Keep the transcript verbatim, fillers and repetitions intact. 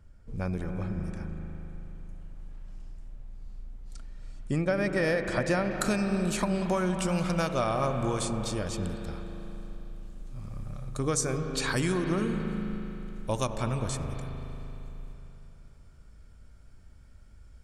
나누려고 합니다. 인간에게 가장 큰 형벌 중 하나가 무엇인지 아십니까? 그것은 자유를 억압하는 것입니다.